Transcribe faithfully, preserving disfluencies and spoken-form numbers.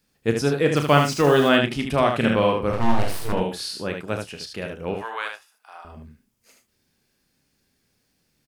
it's a it's a fun storyline to keep talking about, but holy smokes, like let's just get it over with. Um,